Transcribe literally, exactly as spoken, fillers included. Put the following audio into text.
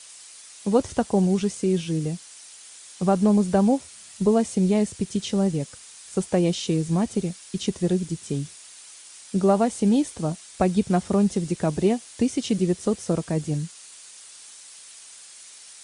Вот в таком ужасе и жили. В одном из домов была семья из пяти человек, состоящая из матери и четверых детей. Глава семейства погиб на фронте в декабре тысяча девятьсот сорок первого.